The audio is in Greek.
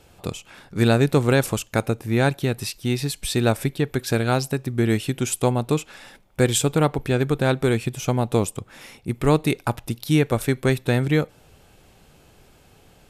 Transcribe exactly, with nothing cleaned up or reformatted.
Δηλαδή το βρέφος κατά τη διάρκεια της κοίησης ψηλαφεί και επεξεργάζεται την περιοχή του στόματος περισσότερο από οποιαδήποτε άλλη περιοχή του σώματός του. Η πρώτη απτική επαφή που έχει το έμβριο